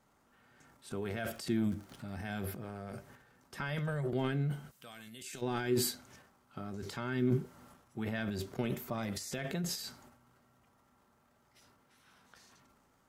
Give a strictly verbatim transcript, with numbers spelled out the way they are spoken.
So we have to uh, have uh, timer one dot initialize. Uh, the time we have is zero point five seconds.